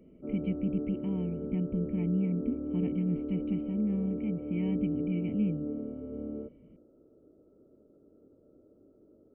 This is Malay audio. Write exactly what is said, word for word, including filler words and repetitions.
Kerja P D P R dan pengkeranian tu harap jangan stres-stres sangat kan. Sia tengok dia kat Lin.